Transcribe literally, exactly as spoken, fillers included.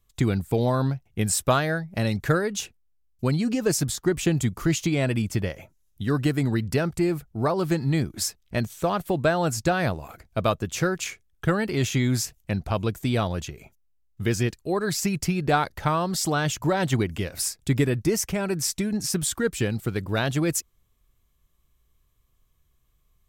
To inform, inspire, and encourage? When you give a subscription to Christianity Today, you're giving redemptive, relevant news and thoughtful, balanced dialogue about the church, current issues, and public theology. Visit orderct.com slash graduate gifts to get a discounted student subscription for the graduates